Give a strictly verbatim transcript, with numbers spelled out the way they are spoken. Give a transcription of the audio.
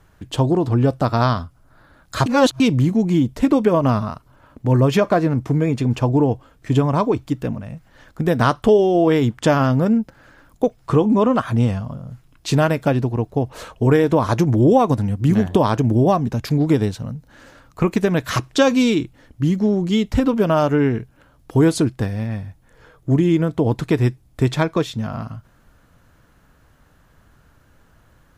적으로 돌렸다가 갑자기 미국이 태도 변화, 뭐 러시아까지는 분명히 지금 적으로 규정을 하고 있기 때문에. 근데 나토의 입장은 꼭 그런 거는 아니에요. 지난해까지도 그렇고 올해도 아주 모호하거든요. 미국도 네. 아주 모호합니다. 중국에 대해서는. 그렇기 때문에 갑자기 미국이 태도 변화를 보였을 때 우리는 또 어떻게 대, 대처할 것이냐.